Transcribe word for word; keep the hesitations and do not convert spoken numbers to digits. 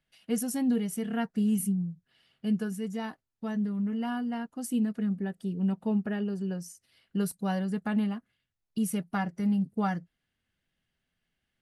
Eso se endurece rapidísimo. Entonces ya cuando uno la, la cocina, por ejemplo, aquí uno compra los, los, los cuadros de panela y se parten en cuartos